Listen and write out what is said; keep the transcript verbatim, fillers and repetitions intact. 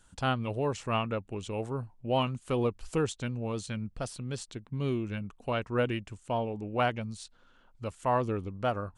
time the horse roundup was over, one Philip Thurston was in pessimistic mood and quite ready to follow the wagons, the farther the better.